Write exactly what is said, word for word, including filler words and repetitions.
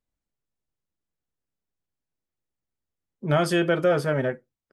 No, sí es verdad, o sea, mira,